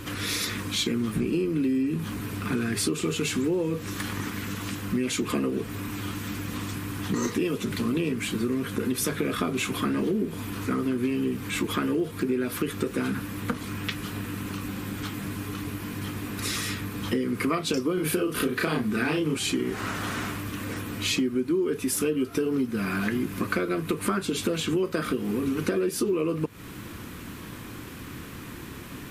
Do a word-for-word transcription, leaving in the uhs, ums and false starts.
שהם מביאים לי על האיסור שלוש השבועות מהשולחן ערוך. אם אתם טוענים שזה לא נפסק לרחה בשולחן ערוך, למה אתם מביאים לי שולחן ערוך כדי להפריך את הטענה? מכיוון שהגויים הפרו את חלקם, דהיינו ש... שיבדו את ישראל יותר מדי, פקע גם תוקפן של שתי השבועות האחרות, ובטל האיסור לעלות ב...